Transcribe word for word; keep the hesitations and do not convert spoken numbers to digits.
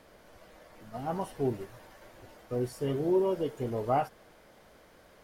vamos, Julia, estoy seguro de que lo vas